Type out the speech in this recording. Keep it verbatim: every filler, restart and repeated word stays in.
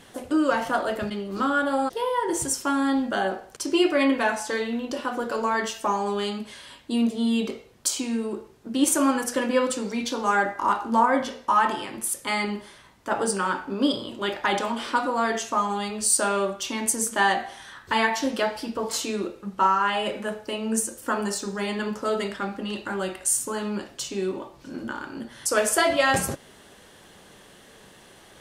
Like, ooh, I felt like a mini model. Yeah, this is fun, but to be a brand ambassador, you need to have like a large following. You need to be someone that's going to be able to reach a large, large audience, and that was not me. Like, I don't have a large following, so chances that I actually get people to buy the things from this random clothing company are like slim to none. So I said yes.